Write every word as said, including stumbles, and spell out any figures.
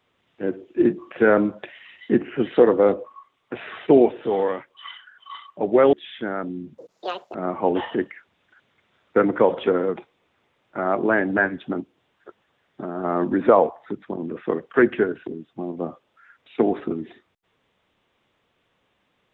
It, it um, it's a sort of a, a source or a, a Welsh um, uh, holistic permaculture uh, land management uh, results. It's one of the sort of precursors, one of the sources.